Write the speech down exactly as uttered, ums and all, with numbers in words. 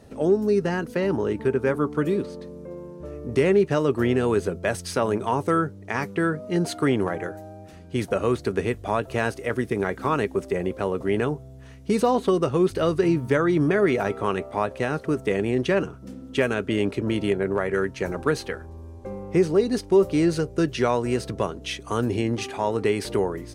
only that family could have ever produced. Danny Pellegrino is a best-selling author, actor, and screenwriter. He's the host of the hit podcast Everything Iconic with Danny Pellegrino. He's also the host of a very merry iconic podcast with Danny and Jenna, Jenna being comedian and writer Jenna Brister. His latest book is The Jolliest Bunch: Unhinged Holiday Stories,